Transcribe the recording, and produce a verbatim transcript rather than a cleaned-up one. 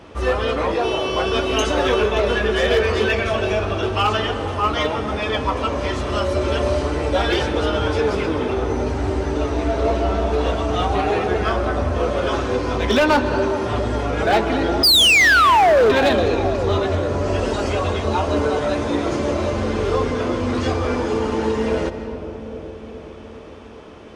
ഇല്ലണ്ണ ബാക്കിൽ